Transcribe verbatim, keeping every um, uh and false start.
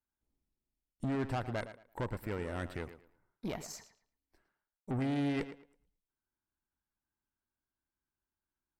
You were talking about corpophilia, aren't you? Yes. We